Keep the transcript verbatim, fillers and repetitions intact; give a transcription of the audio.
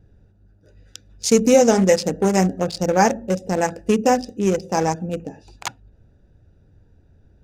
Sitio donde se pueden observar estalactitas y estalagmitas.